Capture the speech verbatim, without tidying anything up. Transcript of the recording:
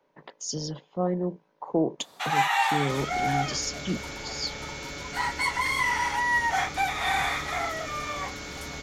acts as a final court of appeal in disputes.